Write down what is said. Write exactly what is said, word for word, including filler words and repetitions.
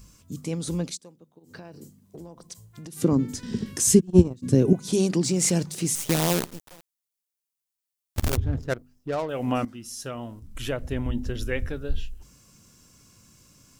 E temos uma questão para colocar logo de, de fronte, que seria esta: o que é inteligência artificial? A inteligência artificial é uma ambição que já tem muitas décadas.